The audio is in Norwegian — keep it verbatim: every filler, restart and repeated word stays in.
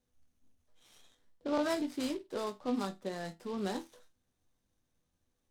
Det var veldig fint å komme til Tornes.